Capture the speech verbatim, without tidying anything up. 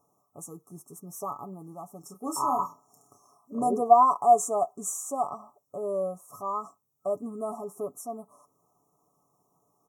altså ikke giftes med zaren, men i hvert fald til Rusland. Oh. Men oh. det var altså især øh, fra atten halvfemserne,